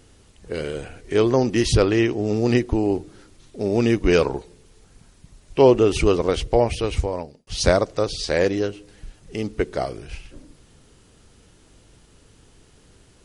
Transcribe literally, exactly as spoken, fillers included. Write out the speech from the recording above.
É, ele não disse ali um único, um único erro. Todas as suas respostas foram certas, sérias, impecáveis.